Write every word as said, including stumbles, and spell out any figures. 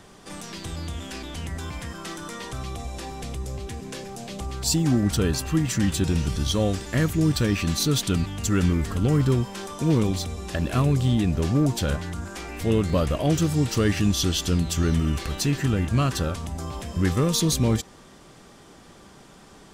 Seawater is pre-treated in the dissolved air flotation system to remove colloidal, oils, and algae in the water, followed by the ultrafiltration system to remove particulate matter, reverse osmosis.